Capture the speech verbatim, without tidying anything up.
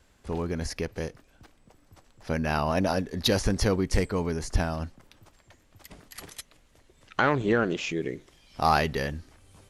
but we're gonna skip it for now, and uh, just until we take over this town. I don't hear any shooting. Oh, I did.